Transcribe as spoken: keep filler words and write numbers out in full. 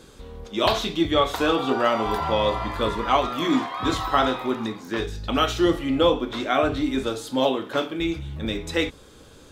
Y'all should give yourselves a round of applause because without you, this product wouldn't exist. I'm not sure if you know, but Geology is a smaller company and they take